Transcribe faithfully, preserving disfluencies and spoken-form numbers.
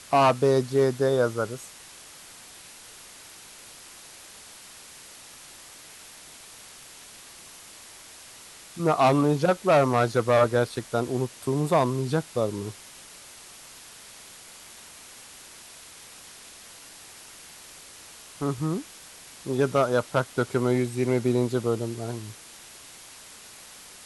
A, B, C, D yazarız. Ne anlayacaklar mı acaba gerçekten? Unuttuğumuzu anlayacaklar mı? Hı hı. Ya da Yaprak Dökümü yüz yirmi birinci bölümden.